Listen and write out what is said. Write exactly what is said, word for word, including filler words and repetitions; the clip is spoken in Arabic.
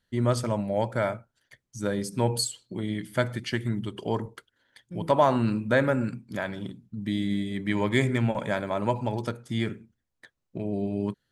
في مثلا مواقع زي سنوبس وفاكت تشيكينج دوت اورج. مم. وطبعا دايما يعني بي بيواجهني م- يعني معلومات مغلوطة كتير.